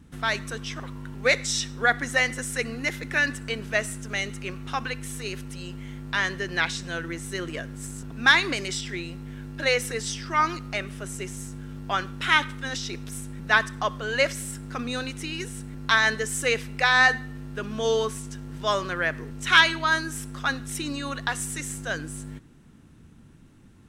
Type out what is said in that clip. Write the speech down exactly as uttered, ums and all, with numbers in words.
fighter truck, which represents a significant investment in public safety and national resilience. My ministry places strong emphasis on partnerships that uplifts communities and safeguard the most vulnerable. Taiwan's continued assistance